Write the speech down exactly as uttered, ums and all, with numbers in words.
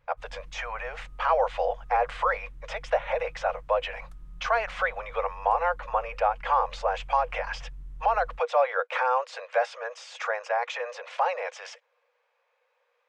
App that's intuitive, powerful, ad-free, and takes the headaches out of budgeting. Try it free when you go to monarchmoney.com slash podcast. Monarch puts all your accounts, investments, transactions, and finances